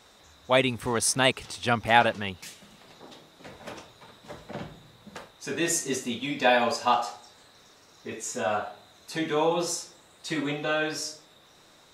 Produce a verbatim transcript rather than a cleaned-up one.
waiting for a snake to jump out at me. So this is the Udale's hut. It's uh, two doors, two windows,